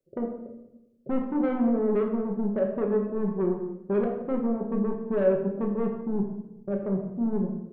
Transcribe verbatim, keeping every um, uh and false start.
Considérons les invités à se reposer et leur présence de siège se grossit, attentive.